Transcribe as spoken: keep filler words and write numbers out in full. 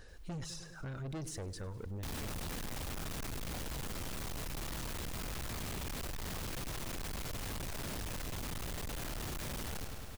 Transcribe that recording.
Yes, I, I did say so, admittedly.